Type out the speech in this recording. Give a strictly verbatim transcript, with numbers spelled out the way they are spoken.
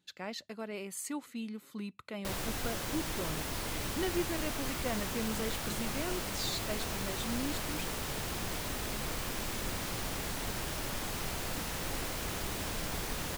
Cascais. Agora é seu filho, Filipe, quem ocupa o trono. Na vida republicana temos ex-presidentes, ex-primeiros-ministros.